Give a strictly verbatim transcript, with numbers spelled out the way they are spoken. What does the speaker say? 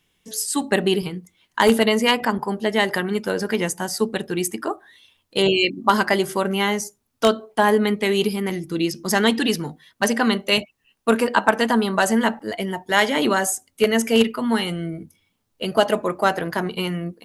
súper virgen. A diferencia de Cancún, Playa del Carmen y todo eso que ya está súper turístico, eh, Baja California es totalmente virgen el turismo. O sea, no hay turismo. Básicamente, porque aparte también vas en la, en la playa y vas, tienes que ir como en, en cuatro por cuatro en, cami- en,